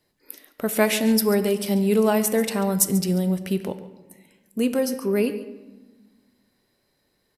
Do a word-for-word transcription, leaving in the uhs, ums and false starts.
Professions where they can utilize their talents in dealing with people. Libra's great